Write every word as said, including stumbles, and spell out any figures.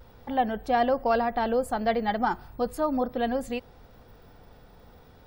నృత్యాలు కోలాటాలు సందడి నడుమ ఉత్సవమూర్తులను శ్రీ